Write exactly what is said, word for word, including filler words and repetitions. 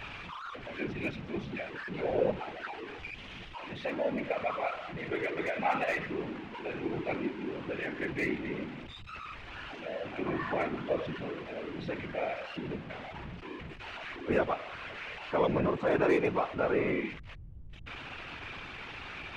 Dan jelas seterusnya. Saya mau minta Bapak, ini bagaimana itu dari urutan itu, dari M P P ini, kemampuan possible bisa kita hidupkan. Iya Pak, kalau menurut saya dari ini Pak, dari